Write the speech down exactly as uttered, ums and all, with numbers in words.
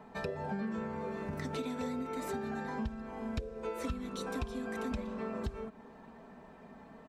かけらはあなたそのもの。それはきっと記憶となり